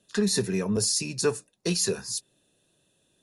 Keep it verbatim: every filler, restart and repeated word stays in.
exclusively on the seeds of "Acer" sp.